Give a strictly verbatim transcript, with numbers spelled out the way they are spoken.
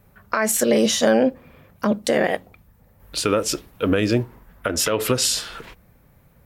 isolation, I'll do it. So that's amazing and selfless.